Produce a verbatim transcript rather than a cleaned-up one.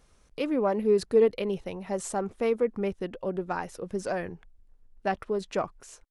Everyone who is good at anything has some favorite method or device of his own. That was Jock's.